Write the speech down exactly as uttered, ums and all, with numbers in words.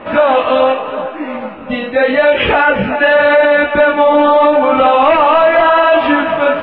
دیده خسته به مولایش